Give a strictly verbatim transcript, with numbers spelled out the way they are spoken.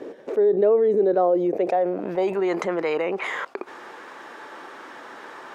For no reason at all, you think I'm vaguely intimidating.